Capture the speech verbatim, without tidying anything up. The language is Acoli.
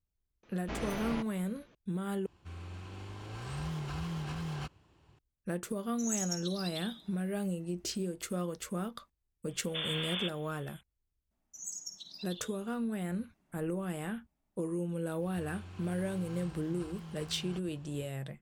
Latwok angwen ma latwok angwen alwaya ma rangigi tye ocwak ocwak ocung inget lawala. Latwok angwen alwaya orumo lawala ma rangine bulu lacido idyere.